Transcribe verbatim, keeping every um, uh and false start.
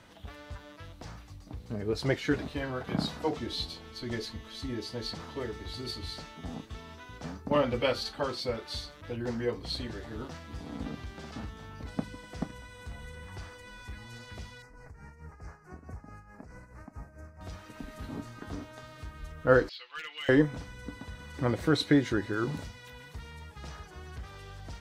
All right, let's make sure the camera is focused so you guys can see this nice and clear, because this is one of the best card sets that you're going to be able to see right here. All right, so right away on the first page right here,